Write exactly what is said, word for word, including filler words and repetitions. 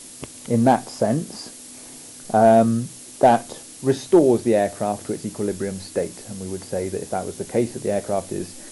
in that sense, um, that restores the aircraft to its equilibrium state. And we would say that if that was the case, that the aircraft is